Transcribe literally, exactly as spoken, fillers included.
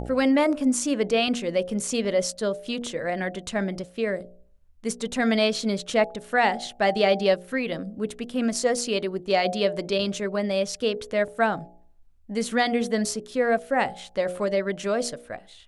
For when men conceive a danger, they conceive it as still future and are determined to fear it. This determination is checked afresh by the idea of freedom, which became associated with the idea of the danger when they escaped therefrom. This renders them secure afresh, therefore they rejoice afresh.